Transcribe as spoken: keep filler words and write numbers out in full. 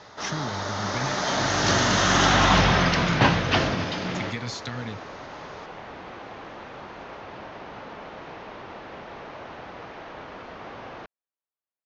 to get us started.